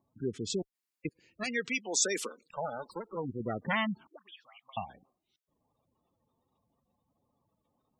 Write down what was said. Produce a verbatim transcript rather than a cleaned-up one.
your facility and your people safer. Call click over dot com.